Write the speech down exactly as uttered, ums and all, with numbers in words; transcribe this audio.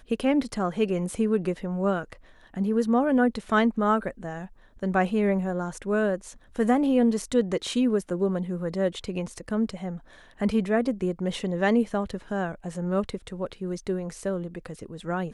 He came to tell Higgins he would give him work, and he was more annoyed to find Margaret there than by hearing her last words, for then he understood that she was the woman who had urged Higgins to come to him, and he dreaded the admission of any thought of her as a motive to what he was doing solely because it was right.